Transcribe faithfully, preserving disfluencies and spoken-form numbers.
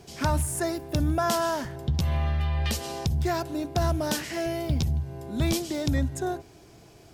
How safe am I? Got me by my hand, leaned in and took